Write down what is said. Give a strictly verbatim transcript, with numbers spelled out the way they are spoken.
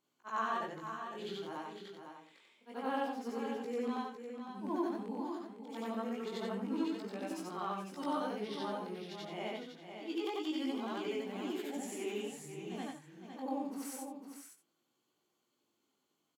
árabe, agora vamos fazer o tema do amor. Tem uma melodia muito tradicional em toda a região do Oriente Médio e tem de uma maneira bem francesa, contos